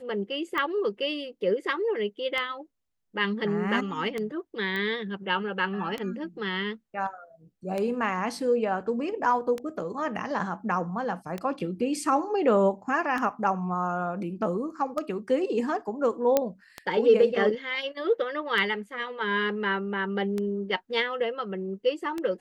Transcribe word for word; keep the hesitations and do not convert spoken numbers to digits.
mình ký sống rồi cái chữ sống rồi này kia đâu, bằng hình à. bằng mọi hình thức mà, hợp đồng là bằng à. mọi hình thức mà. Trời, vậy mà xưa giờ tôi biết đâu, tôi cứ tưởng đã là hợp đồng là phải có chữ ký sống mới được, hóa ra hợp đồng điện tử không có chữ ký gì hết cũng được luôn. Tại Ủa vì bây giờ tôi... hai nước ở nước ngoài làm sao mà mà mà mình gặp nhau để mà mình ký sống được.